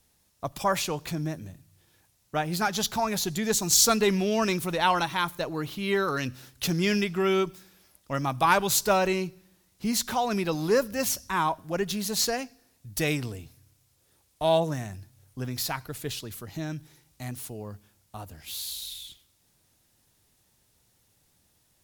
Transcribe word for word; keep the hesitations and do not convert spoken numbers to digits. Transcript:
a partial commitment. Right? He's not just calling us to do this on Sunday morning for the hour and a half that we're here or in community group or in my Bible study. He's calling me to live this out. What did Jesus say? Daily. All in. Living sacrificially for him and for others.